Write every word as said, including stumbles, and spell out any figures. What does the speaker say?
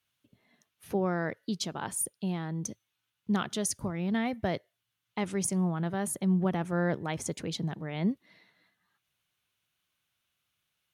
for each of us, and not just Corey and I, but every single one of us in whatever life situation that we're in.